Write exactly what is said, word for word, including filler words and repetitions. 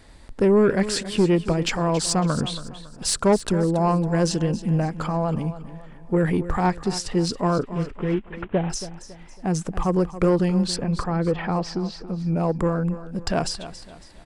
They were executed by Charles Summers, a sculptor long resident in that colony, where he practiced his art with great success, as the public buildings and private houses of Melbourne attest.